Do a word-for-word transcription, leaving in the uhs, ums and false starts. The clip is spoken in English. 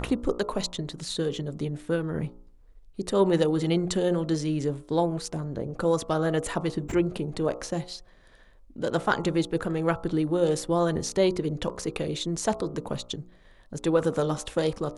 quickly put the question to the surgeon of the infirmary. He told me there was an internal disease of long standing caused by Leonard's habit of drinking to excess, that the fact of his becoming rapidly worse while in a state of intoxication settled the question as to whether the last fatal